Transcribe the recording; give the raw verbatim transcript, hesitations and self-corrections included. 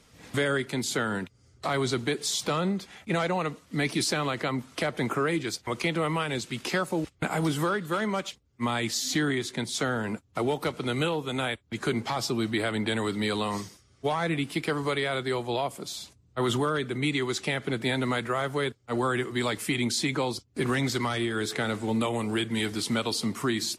Very concerned. I was a bit stunned. You know, I don't want to make you sound like I'm Captain Courageous. What came to my mind is be careful. I was very, very much my serious concern. I woke up in the middle of the night. He couldn't possibly be having dinner with me alone. Why did he kick everybody out of the Oval Office? I was worried the media was camping at the end of my driveway. I worried it would be like feeding seagulls. It rings in my ears kind of, will no one rid me of this meddlesome priest?